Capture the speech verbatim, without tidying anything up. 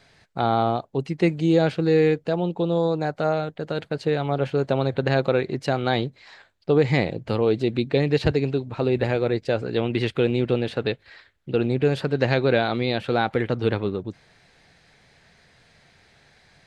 আহ অতীতে গিয়ে আসলে তেমন কোনো নেতা টেতার কাছে আমার আসলে তেমন একটা দেখা করার ইচ্ছা নাই। তবে হ্যাঁ, ধরো ওই যে বিজ্ঞানীদের সাথে কিন্তু ভালোই দেখা করার ইচ্ছা আছে, যেমন বিশেষ করে নিউটনের সাথে। ধরো নিউটনের সাথে দেখা করে আমি আসলে আপেলটা ধরে ফেলবো।